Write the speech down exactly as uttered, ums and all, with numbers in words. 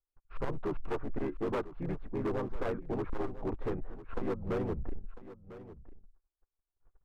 সন্তোষ ট্রফিতে এবার Ciric Milovan style অনুসরণ করছেন সৈয়দ নাইমুদ্দিন।